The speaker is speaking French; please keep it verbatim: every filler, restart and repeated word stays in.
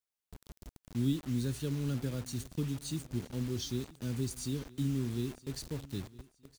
Oui, nous affirmons l'impératif productif pour embaucher, investir, innover, exporter.